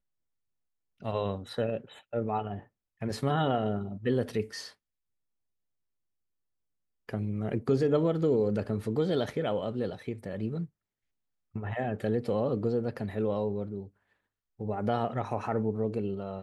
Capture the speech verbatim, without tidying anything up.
اه صعب صعب عليا. كان اسمها بيلا تريكس. كان الجزء ده برضو، ده كان في الجزء الأخير أو قبل الأخير تقريبا. ما هي قتلته، اه الجزء ده كان حلو أوي برضو. وبعدها راحوا حاربوا الراجل،